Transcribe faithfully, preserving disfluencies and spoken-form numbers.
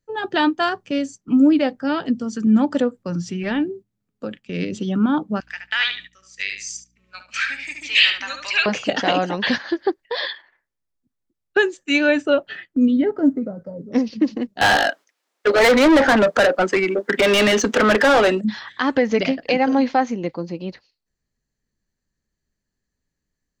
Una planta que es muy de acá, entonces no creo que consigan, porque se llama huacatay, entonces no, Sí, no, no tampoco he creo que escuchado haya. nunca. Consigo eso, ni yo consigo acá eso. Ah, lugares bien lejanos para conseguirlo, porque ni en el supermercado venden. Ah, pensé Ya, que era muy entonces, fácil de conseguir.